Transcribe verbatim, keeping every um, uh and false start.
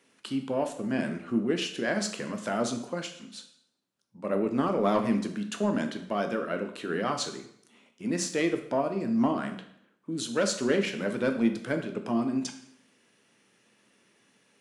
keep off the men who wished to ask him a thousand questions. But I would not allow him to be tormented by their idle curiosity, in his state of body and mind, whose restoration evidently depended upon